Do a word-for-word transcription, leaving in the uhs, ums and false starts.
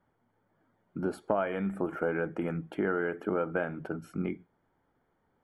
The spy infiltrated the interior through a vent and sneaked